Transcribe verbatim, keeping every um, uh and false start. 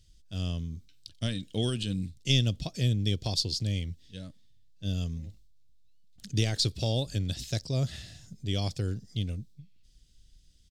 Um, right, origin in a, in the apostle's name. Yeah. Um, the Acts of Paul and Thecla, the author, you know,